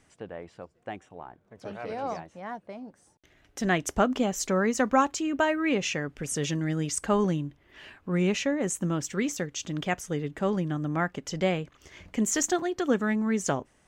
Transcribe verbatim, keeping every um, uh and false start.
today. So thanks a lot. Thanks Thank for having you. us, guys. Yeah, thanks. Tonight's Pubcast stories are brought to you by ReaShure Precision Release Choline. ReaShure is the most researched encapsulated choline on the market today, consistently delivering results.